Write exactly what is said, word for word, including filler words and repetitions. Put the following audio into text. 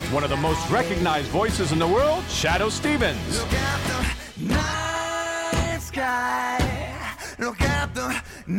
One of the most recognized voices in the world, Shadoe Stevens. Look at the night sky. Look at the